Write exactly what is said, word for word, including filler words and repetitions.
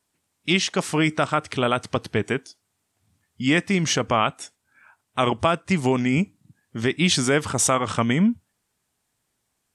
איש כפרי תחת כללת פטפטת, יתי עם שפעת, ערפד טבעוני, ואיש זאב חסר רחמים?